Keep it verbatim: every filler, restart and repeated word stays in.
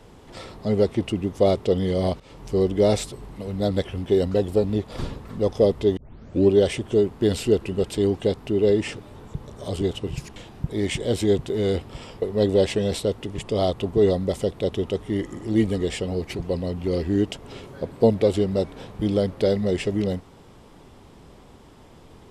amivel ki tudjuk váltani a földgázt, hogy nem nekünk kelljen megvenni. Gyakorlatilag óriási pénzt fizetünk a cé o kettőre is, azért, hogy, és ezért megversenyeztettük és találtunk olyan befektetőt, aki lényegesen olcsóbban adja a hőt, pont azért, mert villanytermel és a villany